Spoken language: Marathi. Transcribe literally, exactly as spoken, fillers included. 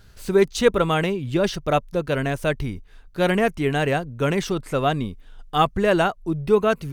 स्वेच्छेप्रमाणे यश प्राप्त करण्यासाठी करण्यात येणाऱ्या गणेशोत्सवानी आपल्याला उद्योगात